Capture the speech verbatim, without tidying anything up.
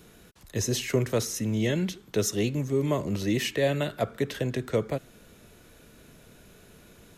Es ist schon faszinierend, dass Regenwürmer und Seesterne abgetrennte Körper